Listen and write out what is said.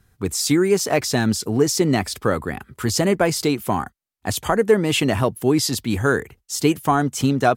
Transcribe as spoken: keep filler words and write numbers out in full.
with SiriusXM's Listen Next program, presented by State Farm. As part of their mission to help voices be heard, State Farm teamed up